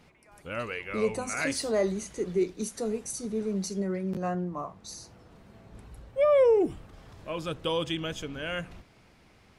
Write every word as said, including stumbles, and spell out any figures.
There we go. Il est inscrit nice. Sur la liste des Historic Civil Engineering Landmarks. Woo! That was a dodgy mission there.